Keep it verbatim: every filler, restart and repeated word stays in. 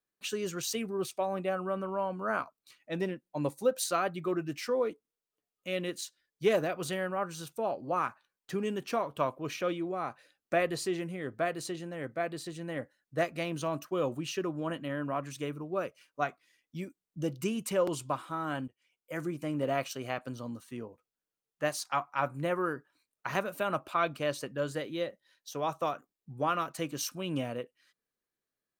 actually his receiver was falling down and run the wrong route. And then on the flip side, you go to Detroit and it's, yeah, that was Aaron Rodgers' fault. Why? Tune in to Chalk Talk. We'll show you why. Bad decision here, bad decision there, bad decision there. That game's on twelve. We should have won it and Aaron Rodgers gave it away. Like you, the details behind everything that actually happens on the field. That's, I, I've never, I haven't found a podcast that does that yet. So I thought, why not take a swing at it?